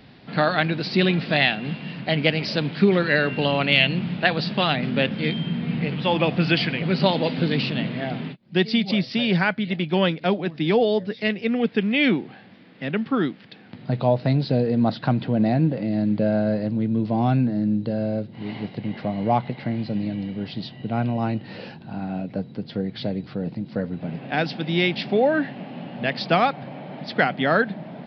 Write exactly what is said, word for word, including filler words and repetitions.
car under the ceiling fan and getting some cooler air blown in. That was fine, but it, it, it was all about positioning. It was all about positioning, yeah. The T T C happy to be going out with the old and in with the new and improved. Like all things, uh, it must come to an end, and uh, and we move on. And uh, with the new Toronto Rocket trains on the Yonge University Spadina line, uh, that that's very exciting for I think for everybody. As for the H four, next stop, scrapyard.